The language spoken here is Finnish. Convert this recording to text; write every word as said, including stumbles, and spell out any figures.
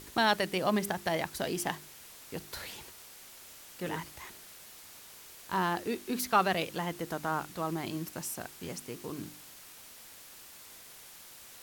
Me ajateltiin omistaa tämä jakso isäjuttuihin. Kyllä. Ää, y- yksi kaveri lähetti tota, tuolla meidän Instassa viestiä, kun